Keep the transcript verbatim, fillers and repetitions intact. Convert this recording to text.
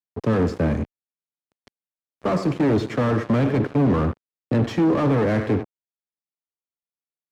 Thursday. Prosecutors charged Micah Coomer and two other active